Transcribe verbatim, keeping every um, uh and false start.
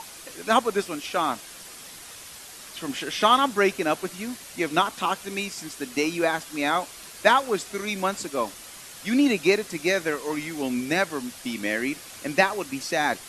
How about this one, Sean? It's from Sean, I'm breaking up with you. You have not talked to me since the day you asked me out. That was three months ago. You need to get it together or you will never be married, and that would be sad.